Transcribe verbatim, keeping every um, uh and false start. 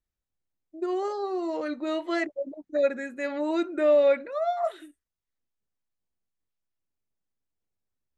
No, el huevo podría ser lo peor de este mundo. No.